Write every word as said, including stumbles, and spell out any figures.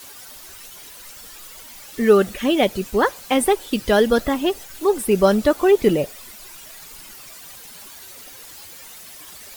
ৰ'দ ঘাই ৰাতিপুৱা এজাক শীতল বতাহে মোক জীৱন্ত কৰি তোলে।